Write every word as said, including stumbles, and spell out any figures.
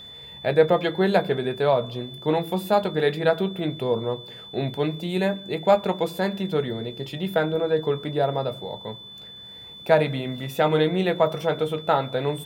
Ed è proprio quella che vedete oggi, con un fossato che le gira tutto intorno, un pontile e quattro possenti torioni che ci difendono dai colpi di arma da fuoco. Cari bimbi, siamo nel millequattrocentosettanta e non